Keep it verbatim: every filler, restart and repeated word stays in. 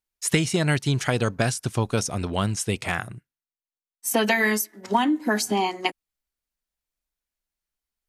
Stacy and her team try their best to focus on the ones they can. So there's one person